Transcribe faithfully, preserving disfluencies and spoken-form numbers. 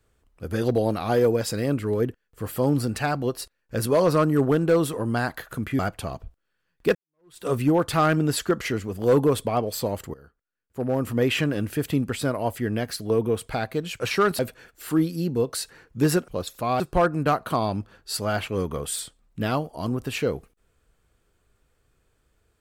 Available on iOS and Android for phones and tablets, as well as on your Windows or Mac computer laptop. Get the most of your time in the Scriptures with Logos Bible software. For more information and fifteen percent off your next Logos package, assurance of free ebooks, visit plus five pardon dot com slash logos. Now, on with the show.